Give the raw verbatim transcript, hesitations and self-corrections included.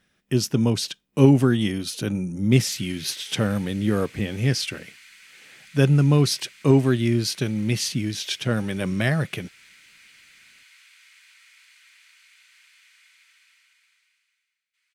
is the most overused and misused term in European history, then the most overused and misused term in American.